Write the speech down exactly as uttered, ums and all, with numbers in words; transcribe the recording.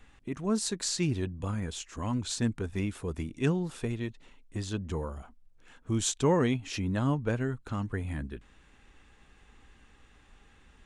It was succeeded by a strong sympathy for the ill-fated Isidora, whose story she now better comprehended.